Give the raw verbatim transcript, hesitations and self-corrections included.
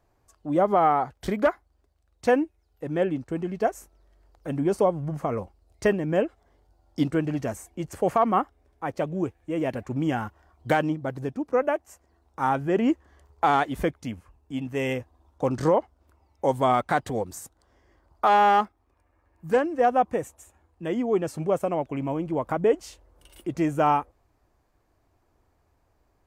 we have a Trigger, ten milliliters in twenty liters, and we also have Buffalo, ten milliliters in twenty liters. It's for farmer achague yeye atatumia gani, but the two products are very uh, effective in the control of uh, cutworms. Uh, then the other pests, na hiyo inasumbua sana wakulima wengi wa cabbage. It is a